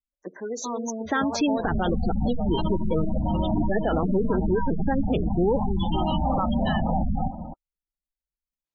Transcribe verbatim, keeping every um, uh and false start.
三千八百六十億元決定，而家特朗普政府重新評估。